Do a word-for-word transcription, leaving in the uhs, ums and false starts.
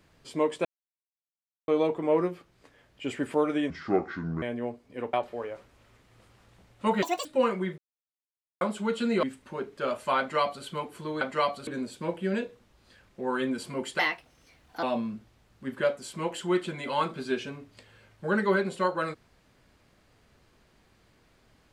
smokestack locomotive, just refer to the instruction manual. It'll out for you. Okay, at this point we've down switch in the we've put uh, five drops of smoke fluid, five drops in the smoke unit or in the smokestack. Um, we've got the smoke switch in the on position. We're going to go ahead and start running.